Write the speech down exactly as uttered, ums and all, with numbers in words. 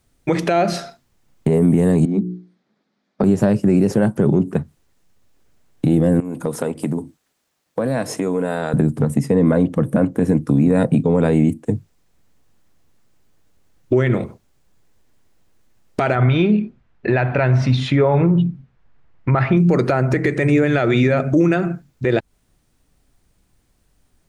¿Cómo estás? Bien, bien aquí. Oye, sabes que te quería hacer unas preguntas y me han causado inquietud. ¿Cuál ha sido una de tus transiciones más importantes en tu vida y cómo la viviste? Bueno, para mí la transición más importante que he tenido en la vida, una de las